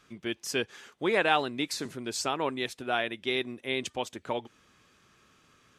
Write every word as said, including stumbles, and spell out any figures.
But uh, we had Alan Nixon from The Sun on yesterday, and again, Ange Postecoglou